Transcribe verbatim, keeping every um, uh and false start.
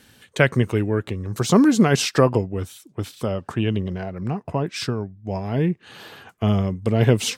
technically working. And for some reason, I struggle with with uh, creating an ad. I'm not quite sure why, uh, but I have